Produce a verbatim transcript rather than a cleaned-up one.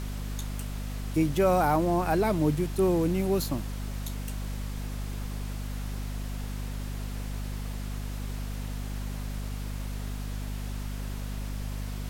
Ìjọ àwọn alámòójútó oníwòsàn.